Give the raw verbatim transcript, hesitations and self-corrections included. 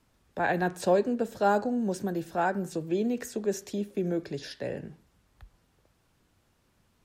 Bei einer Zeugenbefragung muss man die Fragen so wenig suggestiv wie möglich stellen.